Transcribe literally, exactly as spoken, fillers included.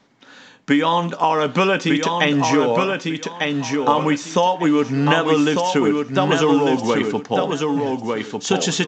beyond our ability beyond to endure, our ability to endure, and we thought we would never live through it. That was a rogue way for Paul. That was a rogue way for Paul. Such a